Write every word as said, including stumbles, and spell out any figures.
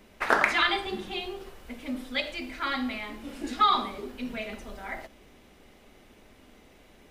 Jonathan King, the conflicted con man, Tallman in Wait Until Dark.